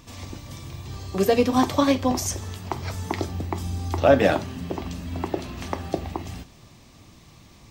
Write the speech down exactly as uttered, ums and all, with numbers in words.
Vous avez droit à trois réponses. Très bien.